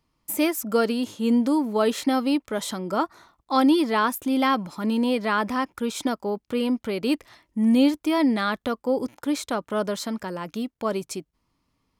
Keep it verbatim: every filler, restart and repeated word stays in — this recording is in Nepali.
विशेष गरी हिन्दु वैष्णवी प्रसङ्ग अनि रासलिला भनिने राधा कृष्णको प्रेम प्रेरित नृत्य नाटकको उत्कृष्ट प्रदर्शनका लागि परिचित।